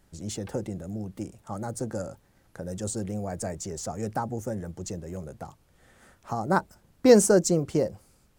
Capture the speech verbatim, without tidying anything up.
一些特定的目的。好，那这个可能就是另外再介绍，因为大部分人不见得用得到。好，那变色镜片